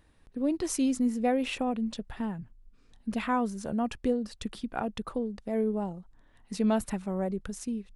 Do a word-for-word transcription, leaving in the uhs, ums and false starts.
The winter season is very short in Japan, and the houses are not built to keep out the cold very well, as you must have already perceived.